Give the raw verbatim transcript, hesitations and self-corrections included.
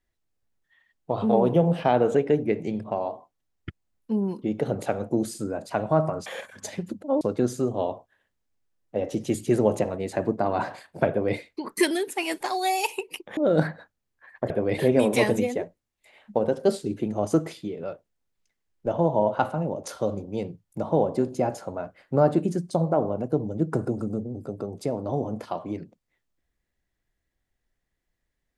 哇，我嗯用他的这个原因哦，嗯有一个很长的故事啊，长话短说，猜不到，说就是哦，哎呀，其其实其实我讲了你也猜不到啊，by the way，不可能猜得到诶，呃，by the way，那个你我我讲先。跟你讲，我的这个水瓶哦是铁的，然后哦它放在我车里面，然后我就驾车嘛，然后它就一直撞到我那个门，就咯咯咯咯咯咯咯叫，然后我很讨厌，